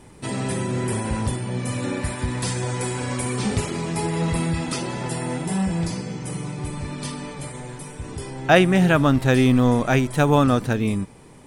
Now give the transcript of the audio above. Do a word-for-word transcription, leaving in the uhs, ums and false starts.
ای مهربانترین و ای تواناترین